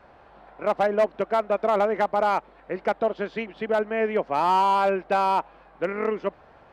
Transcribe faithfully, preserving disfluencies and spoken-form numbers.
Rafaelov tocando atrás, la deja para el catorce, Sip, Sip al medio, falta del ruso.